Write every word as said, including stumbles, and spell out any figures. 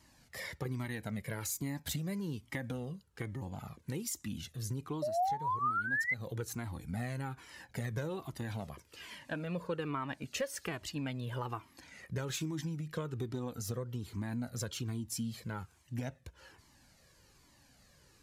Paní Marie, tam je krásně. Příjmení Kebl, Keblová, nejspíš vzniklo ze středohornoněmeckého obecného jména Kebel, a to je hlava. Mimochodem máme i české příjmení hlava. Další možný výklad by byl z rodných jmen začínajících na Geb,